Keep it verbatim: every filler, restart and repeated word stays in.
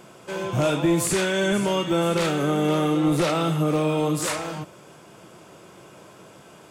حدیث مادرم زهراست.